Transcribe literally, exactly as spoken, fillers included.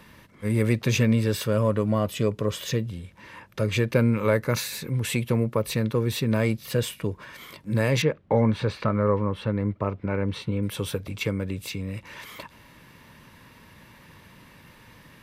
je vytržený ze svého domácího prostředí. Takže ten lékař musí k tomu pacientovi si najít cestu. Ne, že on se stane rovnocenným partnerem s ním, co se týče medicíny,